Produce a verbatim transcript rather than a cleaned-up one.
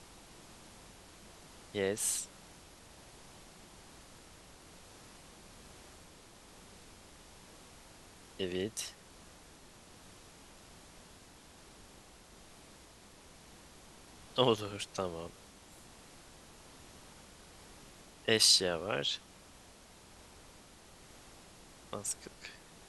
Yes. Evet. Olur, tamam. Eşya var. Askılık.